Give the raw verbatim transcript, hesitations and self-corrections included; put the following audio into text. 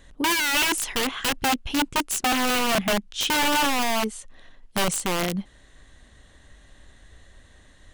"Where's her happy painted smile and her cheery eyes?" I said.